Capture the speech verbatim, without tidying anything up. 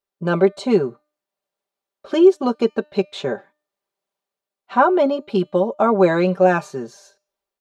Number two. Please look at the picture. How many people are wearing glasses?